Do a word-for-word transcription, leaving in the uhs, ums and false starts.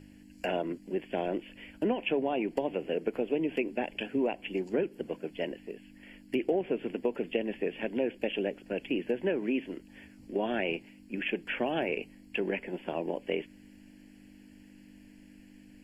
um, with science. I'm not sure why you bother, though, because when you think back to who actually wrote the Book of Genesis, the authors of the Book of Genesis had no special expertise. There's no reason why you should try to reconcile what they